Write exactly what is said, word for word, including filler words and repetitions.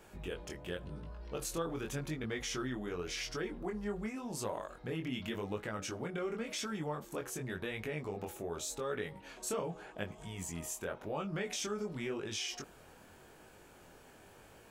Get to getting. Let's start with attempting to make sure your wheel is straight when your wheels are. Maybe give a look out your window to make sure you aren't flexing your dank angle before starting. So, an easy step one, make sure the wheel is straight.